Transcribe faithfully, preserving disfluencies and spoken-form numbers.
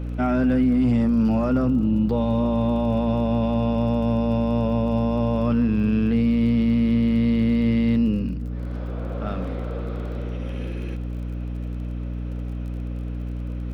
عليهم ولا الضالين آمين.